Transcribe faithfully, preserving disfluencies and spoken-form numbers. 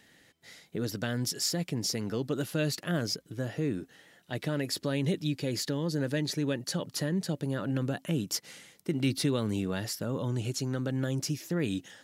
It was the band's second single, but the first as The Who. I Can't Explain hit U K stores and eventually went top ten, topping out at number eight. Didn't do too well in the U S though, only hitting number ninety-three.